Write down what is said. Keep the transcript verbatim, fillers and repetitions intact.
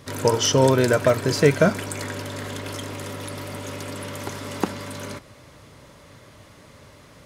por sobre la parte seca.